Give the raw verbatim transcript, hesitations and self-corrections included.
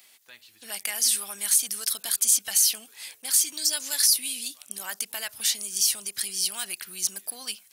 Vacas, je vous remercie de votre participation. Merci de nous avoir suivis. Ne ratez pas la prochaine édition des prévisions avec Louise McCauley.